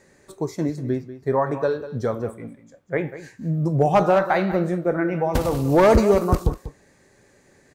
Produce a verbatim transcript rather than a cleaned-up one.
Question is theoretical geography in nature, right? बहुत ज्यादा time consume करना नहीं, बहुत ज्यादा वर्ड यू आर नॉट